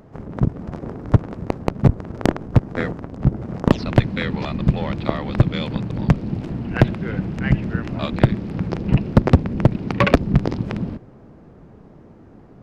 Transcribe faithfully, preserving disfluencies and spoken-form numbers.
Something favorable on the floor. Tar was available at the moment. That's good. Thank you very much. Okay.